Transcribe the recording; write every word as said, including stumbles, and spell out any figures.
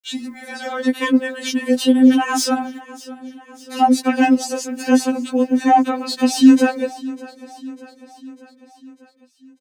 Schiebewege kennen Schneewittchen im Glas. Transparenz, das Interesse am toten Körper, was passiert damit.